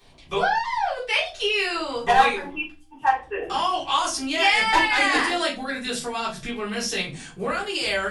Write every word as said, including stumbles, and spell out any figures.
But, woo! Thank you. And I'm from Houston, Texas. Oh, awesome! Yeah, yeah. I, I feel like we're gonna do this for a while because people are missing. We're on the air.